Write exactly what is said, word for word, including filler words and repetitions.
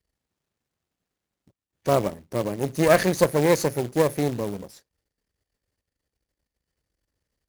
طبعا طبعا. انت اخر سفرية سافرتيها فين بره مصر؟